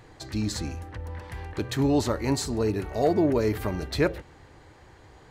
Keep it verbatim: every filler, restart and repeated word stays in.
D C. The tools are insulated all the way from the tip